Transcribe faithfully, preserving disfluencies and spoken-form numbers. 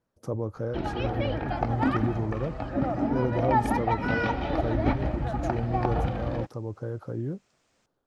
tabakaya şey, ekonomik gelir olarak böyle daha üst tabakaya kaydediyor ki çoğunluğu zaten alt tabakaya kayıyor.